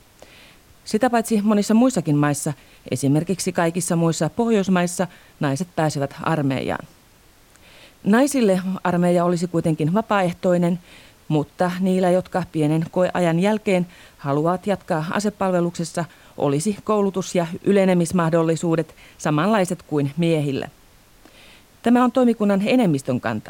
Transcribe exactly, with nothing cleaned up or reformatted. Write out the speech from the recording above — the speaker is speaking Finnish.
Sitä paitsi monissa muissakin maissa, esimerkiksi kaikissa muissa Pohjoismaissa, naiset pääsevät armeijaan. Naisille armeija olisi kuitenkin vapaaehtoinen, mutta niillä, jotka pienen koeajan jälkeen haluavat jatkaa asepalveluksessa, olisi koulutus- ja ylenemismahdollisuudet samanlaiset kuin miehillä. Tämä on toimikunnan enemmistön kanta.